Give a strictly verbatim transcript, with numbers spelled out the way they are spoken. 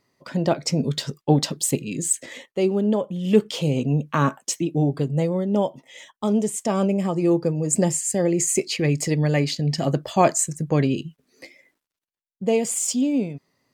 conducting aut- autopsies, they were not looking at the organ. They were not understanding how the organ was necessarily situated in relation to other parts of the body. They assumed